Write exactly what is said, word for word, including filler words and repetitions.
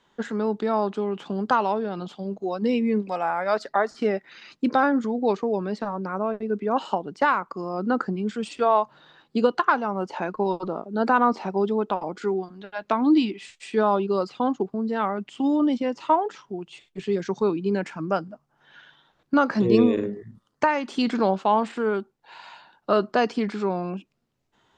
就是没有必要就是从大老远的从国内运过来，而且而且一般如果说我们想要拿到一个比较好的价格，那肯定是需要一个大量的采购的，那大量采购就会导致我们在当地需要一个仓储空间，而租那些仓储其实也是会有一定的成本的。那肯定代替这种方式，呃，代替这种